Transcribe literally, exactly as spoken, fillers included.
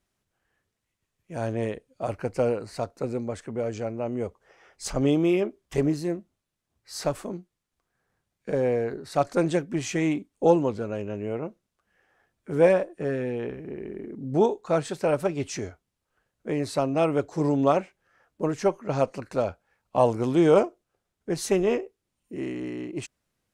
Yani arkada sakladığım başka bir ajandam yok. Samimiyim, temizim, safım. Ee, saklanacak bir şey olmadığına inanıyorum. Ve e, bu karşı tarafa geçiyor. Ve insanlar ve kurumlar bunu çok rahatlıkla algılıyor ve seni e,